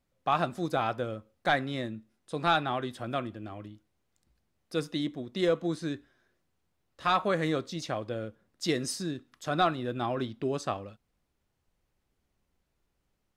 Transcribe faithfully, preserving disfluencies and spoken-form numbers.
把很复杂的概念从他的脑里传到你的脑里，这是第一步。第二步是他会很有技巧的检视传到你的脑里多少了。